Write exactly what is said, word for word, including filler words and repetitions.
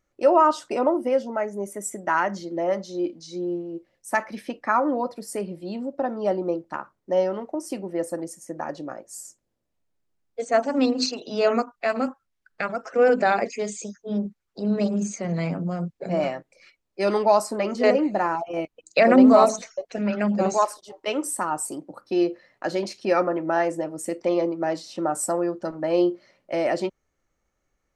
Eu acho que eu não vejo mais necessidade, né, de, de sacrificar um outro ser vivo para me alimentar, né? Eu não consigo ver essa necessidade mais. Exatamente, e é uma, é uma, é uma crueldade, assim, imensa, né? Uma, é uma É, eu não gosto nem de coisa... lembrar, é, Eu eu não nem gosto gosto, de, também não eu não gosto. gosto de pensar, assim, porque a gente que ama animais, né? Você tem animais de estimação, eu também. É, a gente